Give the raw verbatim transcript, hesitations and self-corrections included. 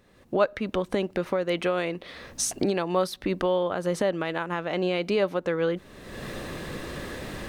what people think before they join. You know, most people, as I said, might not have any idea of what they're really